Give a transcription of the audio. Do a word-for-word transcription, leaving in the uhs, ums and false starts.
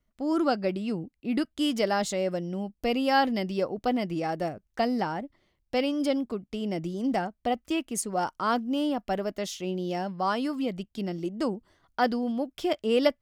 ಪೂರ್ವ ಗಡಿಯು ಇಡುಕ್ಕಿ ಜಲಾಶಯವನ್ನು ಪೆರಿಯಾರ್ ನದಿಯ ಉಪನದಿಯಾದ ಕಲ್ಲಾರ್, ಪೆರಿನ್ಜನ್ಕುಟ್ಟಿ ನದಿಯಿಂದ ಪ್ರತ್ಯೇಕಿಸುವ ಆಗ್ನೇಯ ಪರ್ವತಶ್ರೇಣಿಯ ವಾಯುವ್ಯ ದಿಕ್ಕಿನಲ್ಲಿದ್ದು, ಅದು ಮುಖ್ಯ ಏಲಕ್ಕಿ